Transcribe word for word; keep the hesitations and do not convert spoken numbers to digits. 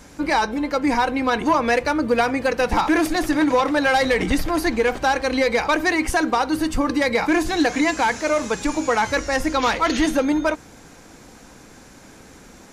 के आदमी ने कभी हार नहीं मानी। वो अमेरिका में गुलामी करता था, फिर उसने सिविल वॉर में लड़ाई लड़ी जिसमें उसे गिरफ्तार कर लिया गया, पर फिर एक साल बाद उसे छोड़ दिया गया। फिर उसने लकड़ियां काटकर और बच्चों को पढ़ाकर पैसे कमाए और जिस जमीन पर